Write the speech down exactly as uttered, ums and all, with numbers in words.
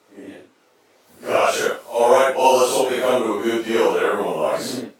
Gotcha. All right. Well, let's hope they come to a good deal that everyone likes. Mm-hmm.